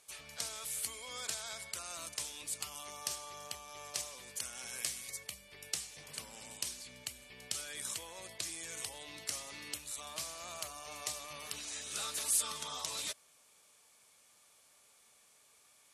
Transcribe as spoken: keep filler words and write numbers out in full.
voorrecht dat ons altyd tot by God deur hom kan gaan. Laat ons almal